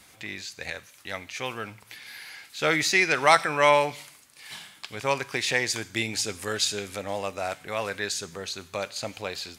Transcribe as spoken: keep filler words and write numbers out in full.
they have young children. So you see that rock and roll, with all the cliches of it being subversive and all of that, well, it is subversive, but some places